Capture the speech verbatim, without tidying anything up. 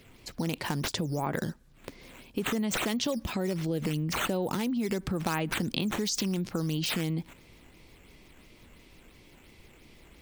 when it comes to water. It's an essential part of living, so I'm here to provide some interesting information